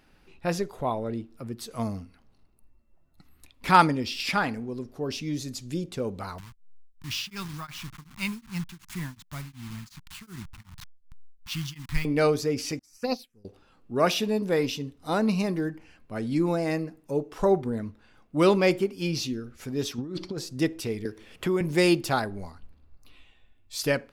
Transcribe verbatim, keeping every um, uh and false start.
has a quality of its own. Communist China will, of course, use its veto power to shield Russia from any interference by the U N Security Council. Xi Jinping knows a successful Russian invasion, unhindered by U N opprobrium, will make it easier for this ruthless dictator to invade Taiwan. Step